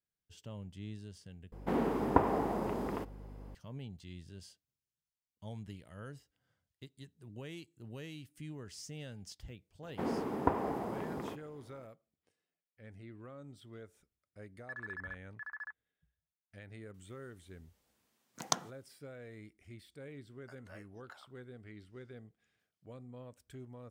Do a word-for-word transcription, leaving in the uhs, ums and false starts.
stone Jesus and to coming Jesus on the earth, it, it, the way the way fewer sins take place. A man shows up, and he runs with a godly man, and he observes him. Let's say he stays with him, he works with him, he's with him one month, two months,